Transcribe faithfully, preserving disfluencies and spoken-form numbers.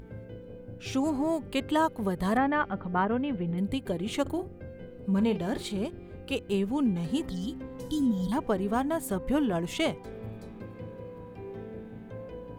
શું હું કેટલાક વધારાના અખબારોની વિનંતી કરી શકું? મને ડર છે કે એવું નહીં થાય તો મારા પરિવારના સભ્યો લડશે.